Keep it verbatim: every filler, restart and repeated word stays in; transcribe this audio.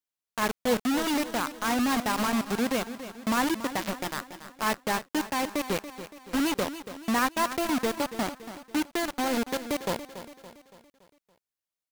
ᱟᱨ ᱠᱚ ᱦᱤᱱᱟᱹ ᱞᱮᱠᱟ ᱟᱭᱢᱟ ᱫᱟᱢᱟᱱ ᱵᱩᱨᱩ ᱨᱮᱱ ᱢᱟᱹᱞᱤᱠ ᱛᱟᱦᱮᱸ ᱠᱟᱱᱟ ᱟᱨ ᱡᱟᱹᱥᱛᱤ ᱠᱟᱭ ᱛᱮᱜᱮ ᱩᱱᱤ ᱫᱚ ᱱᱟᱜᱟᱛ ᱨᱮᱱ ᱡᱚᱛᱚ ᱠᱷᱚᱱ ᱠᱤᱥᱟᱹᱬ ᱦᱚᱲ ᱦᱤᱥᱟᱹᱵ ᱛᱮᱠᱚ